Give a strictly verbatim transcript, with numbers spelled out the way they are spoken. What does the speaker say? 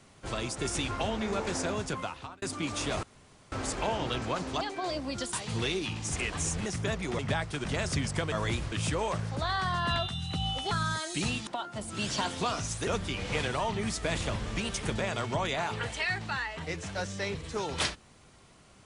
Place to see all new episodes of the hottest beach shows, all in one place. I can't believe we just... Please, it's this February. Back to the Guess Who's Coming to the shore. Hello? Is it on? Beach. Bought this beach house. Plus, the cookie in an all-new special, Beach Cabana Royale. I'm terrified. It's a safe tool.